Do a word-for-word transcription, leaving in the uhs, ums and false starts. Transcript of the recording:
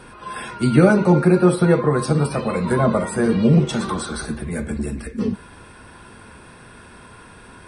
Y yo en concreto estoy aprovechando esta cuarentena para hacer muchas cosas que tenía pendiente.